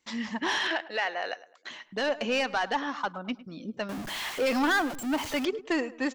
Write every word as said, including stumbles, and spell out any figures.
لا لا لا، ده هي بعدها حضنتني. انت من... يا جماعة محتاجين ت-